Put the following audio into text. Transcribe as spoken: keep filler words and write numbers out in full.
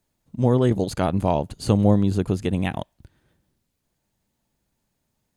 more labels got involved, so more music was getting out.